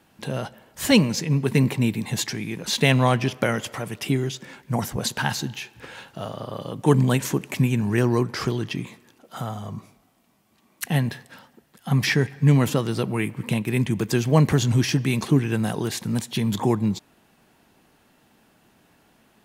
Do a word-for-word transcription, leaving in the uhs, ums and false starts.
uh, things in, within Canadian history. You know, Stan Rogers, Barrett's Privateers, Northwest Passage, uh, Gordon Lightfoot, Canadian Railroad Trilogy, um, and I'm sure numerous others that we, we can't get into, but there's one person who should be included in that list, and that's James Gordon's